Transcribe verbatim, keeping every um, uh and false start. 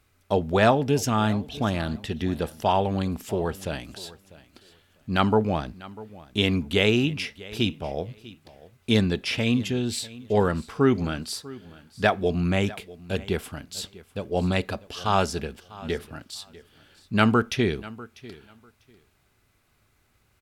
a well-designed plan to do the following four things. Number one, engage people in the changes or improvements that will make a difference, that will make a positive difference. Number two,